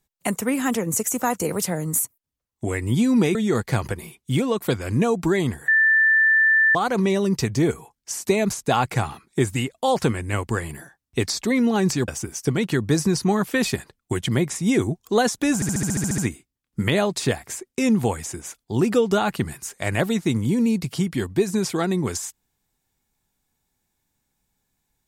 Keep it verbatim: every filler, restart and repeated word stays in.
and three sixty-five day returns. When you make your company, you look for the no-brainer. A lot of mailing to do. Stamps dot com is the ultimate no-brainer. It streamlines your processes to make your business more efficient, which makes you less busy. Mail checks, invoices, legal documents, and everything you need to keep your business running with